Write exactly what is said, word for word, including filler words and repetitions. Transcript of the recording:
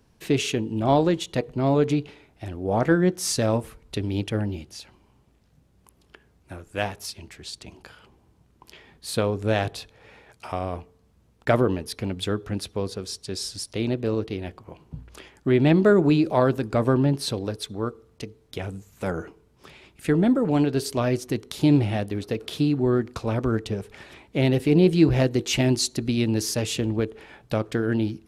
Sufficient knowledge, technology, and water itself to meet our needs. Now that's interesting. So that uh, governments can observe principles of sustainability and equitable. Remember, we are the government, so let's work together. If you remember one of the slides that Kim had, there was that key word collaborative. And if any of you had the chance to be in this session with Doctor Ernie